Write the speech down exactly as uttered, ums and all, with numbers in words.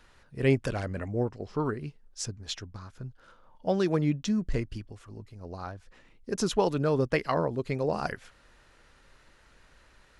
"It ain't that I'm in a mortal hurry," said Mister Boffin. "Only when you do pay people for looking alive, it's as well to know that they are looking alive."